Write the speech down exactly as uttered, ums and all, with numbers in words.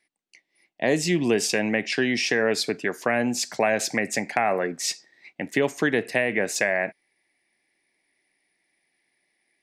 As you listen, make sure you share us with your friends, classmates, and colleagues, and feel free to tag us at